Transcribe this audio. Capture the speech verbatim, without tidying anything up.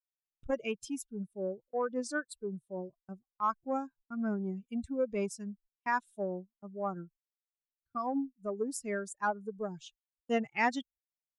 Put a teaspoonful or dessertspoonful of aqua ammonia into a basin half full of water. Comb the loose hairs out of the brush. Then agit-